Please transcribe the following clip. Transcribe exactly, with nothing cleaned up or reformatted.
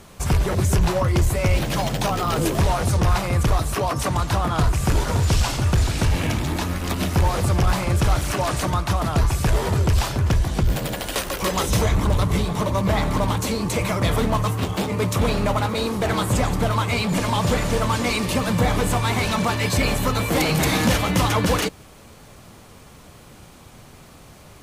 Yo, we some warriors, they ain't caught gunners. Bloods on my hands, got slugs on my gunners. Bloods on my hands, got slugs on my gunners. Put on my strap, put on the beat, put on the map, put on my team. Take out every motherfucker in between, know what I mean? Better myself, better my aim, better my rep, better my name. Killing rappers on my hang, I'm by their chains for the fame. Never thought I would've